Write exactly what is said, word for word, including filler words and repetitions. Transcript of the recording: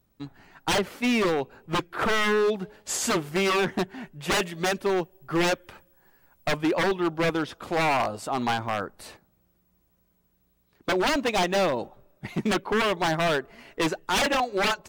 I feel the cold, severe, judgmental grip of the older brother's claws on my heart. But one thing I know in the core of my heart is I don't want